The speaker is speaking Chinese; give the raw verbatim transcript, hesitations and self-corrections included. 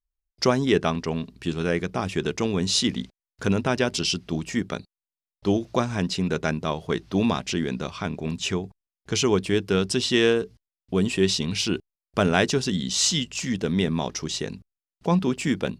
专业当中，比如说在一个大学的中文系里，可能大家只是读剧本，读关汉卿的《单刀会》，读马致远的《汉宫秋》。可是我觉得这些文学形式本来就是以戏剧的面貌出现，光读剧本